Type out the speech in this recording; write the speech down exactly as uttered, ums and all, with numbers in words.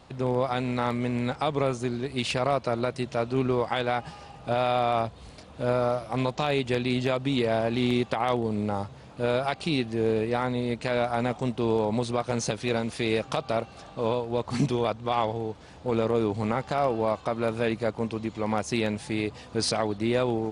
أن من أبرز الإشارات التي تدل على النتائج الإيجابية لتعاوننا أكيد، يعني أنا كنت مسبقا سفيرا في قطر وكنت أتبعه أولروي هناك، وقبل ذلك كنت دبلوماسيا في السعودية